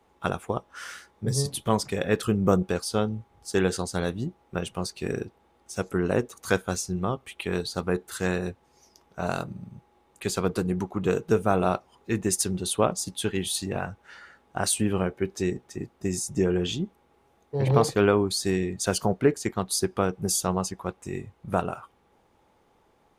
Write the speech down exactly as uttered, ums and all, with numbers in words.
à la fois. Mais si Mhm. tu penses qu'être une bonne personne, c'est le sens à la vie, ben je pense que ça peut l'être très facilement, puis que ça va être très, euh, que ça va te donner beaucoup de, de valeur et d'estime de soi si tu réussis à, à suivre un peu tes, tes, tes idéologies. Mais je pense Mhm. que là où c'est, ça se complique, c'est quand tu sais pas nécessairement c'est quoi tes valeurs.